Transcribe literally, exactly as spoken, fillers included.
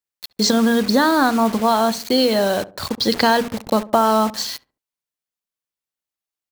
J'aimerais bien un endroit assez, heu, tropical, pourquoi pas